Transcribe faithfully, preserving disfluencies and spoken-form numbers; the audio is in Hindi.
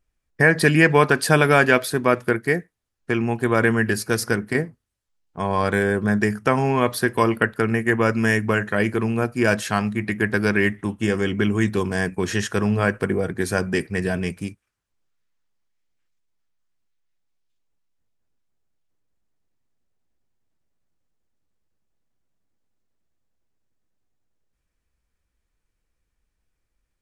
खैर चलिए, बहुत अच्छा लगा आज आपसे बात करके, फिल्मों के बारे में डिस्कस करके। और अ, मैं देखता हूँ, आपसे कॉल कट करने के बाद मैं एक बार ट्राई करूंगा कि आज शाम की टिकट अगर रेड टू की अवेलेबल हुई तो मैं कोशिश करूंगा आज परिवार के साथ देखने जाने की।